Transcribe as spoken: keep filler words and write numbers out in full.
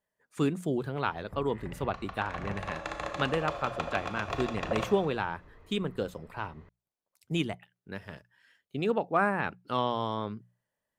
ฟื้นฟูทั้งหลายแล้วก็รวมถึงสวัสดิการเนี่ยนะฮะมันได้รับความสนใจมากขึ้นเนี่ยในช่วงเวลาที่มันเกิดสงครามนี่แหละนะฮะทีนี้ก็บอกว่าเอ่อ